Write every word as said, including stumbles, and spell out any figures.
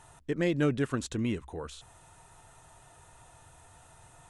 It made no difference to me, of course.